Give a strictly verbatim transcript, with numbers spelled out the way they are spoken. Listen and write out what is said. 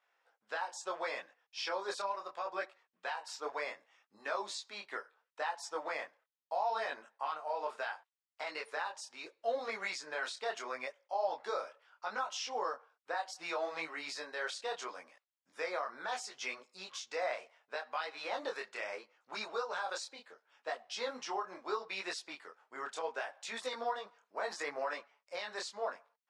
That's the win. Show this all to the public. That's the win. No speaker. That's the win. All in on all of that. And if that's the only reason they're scheduling it, all good. I'm not sure that's the only reason they're scheduling it. They are messaging each day that by the end of the day, we will have a speaker, that Jim Jordan will be the speaker. We were told that Tuesday morning, Wednesday morning, and this morning.